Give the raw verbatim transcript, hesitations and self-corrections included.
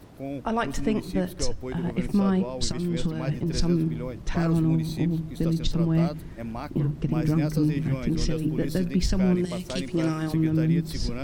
I like to think that uh, if my sons were in some town or, or village somewhere, you know, getting drunk and acting silly, that there'd be someone there keeping an eye on them and